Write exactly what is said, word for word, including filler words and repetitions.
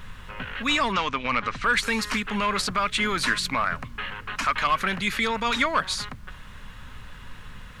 We all know that one of the first things people notice about you is your smile. How confident do you feel about yours?